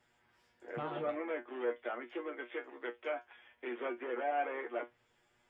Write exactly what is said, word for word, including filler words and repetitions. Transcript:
Eh, Ma... non è crudeltà, mi sembra che sia crudeltà esagerare la